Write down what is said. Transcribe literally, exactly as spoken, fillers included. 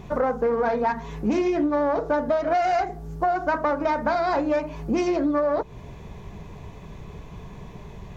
Просилая, гіну за дерев, скоса поглядає, гіну.